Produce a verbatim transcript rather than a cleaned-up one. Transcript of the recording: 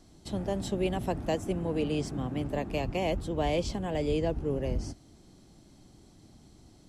Són tan sovint afectats d'immobilisme, mentre que aquests obeeixen a la llei del progrés.